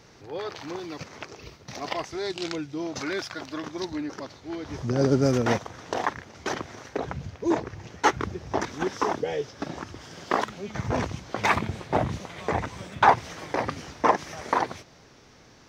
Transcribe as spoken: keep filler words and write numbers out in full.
Вот мы на, на последнем льду, близко друг к другу не подходим. Да, да, да, да, да. Не пугайся.